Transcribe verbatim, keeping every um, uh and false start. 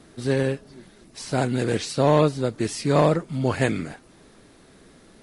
سرنوشت ساز و بسیار مهمه.